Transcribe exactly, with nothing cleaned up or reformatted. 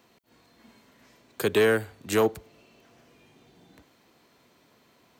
Kader Jope.